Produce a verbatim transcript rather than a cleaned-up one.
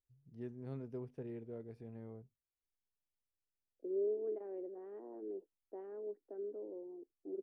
¿Y es dónde te gustaría ir de vacaciones, weón? Uh, la verdad me está gustando mucho